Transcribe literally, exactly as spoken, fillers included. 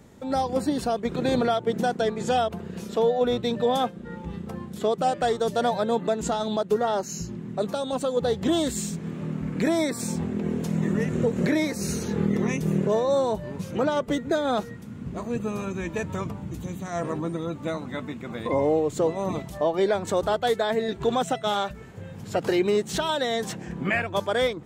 Na kasi sabi ko na malapit na, time is up. So ulitin ko ha. So tatay, ito tanong, ano bansa ang madulas? Ang tamang sagot ay Greece. Greece. Oh, Greece. Greece? Oo, malapit na. Ako ito, ito, ito sa araw, manood na gabi-gabi. Oo, so okay lang. So tatay, dahil kumasa ka sa three minutes challenge, meron ka pa rin